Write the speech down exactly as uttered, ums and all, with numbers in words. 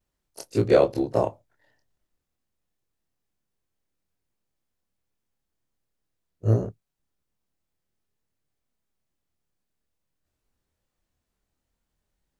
就不要读到。嗯，